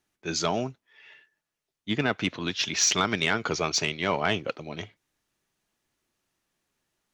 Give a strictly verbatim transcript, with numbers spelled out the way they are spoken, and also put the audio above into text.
the zone, you're going to have people literally slamming the anchors on saying, yo, I ain't got the money.